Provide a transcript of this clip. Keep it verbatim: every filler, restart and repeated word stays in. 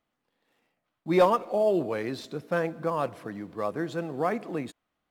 We ought always to thank God for you, brothers, and rightly so.